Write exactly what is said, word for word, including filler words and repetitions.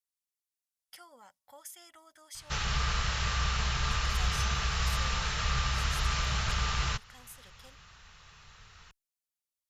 今日は厚生労働省に関する検討